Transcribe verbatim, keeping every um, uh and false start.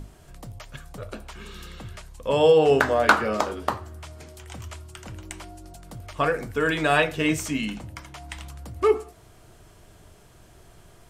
Oh my god. one thirty-nine K C. Woo.